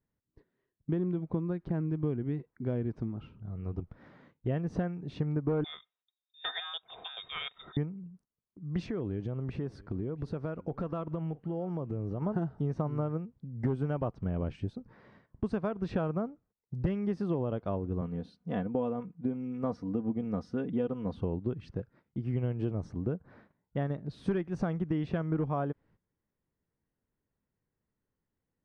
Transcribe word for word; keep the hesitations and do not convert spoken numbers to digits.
Benim de bu konuda kendi böyle bir gayretim var. Anladım. Yani sen şimdi böyle gün bir şey oluyor, canın bir şey sıkılıyor. Bu sefer o kadar da mutlu olmadığın zaman insanların gözüne batmaya başlıyorsun. Bu sefer dışarıdan dengesiz olarak algılanıyorsun. Yani bu adam dün nasıldı, bugün nasıl, yarın nasıl oldu, işte iki gün önce nasıldı. Yani sürekli sanki değişen bir ruh hali.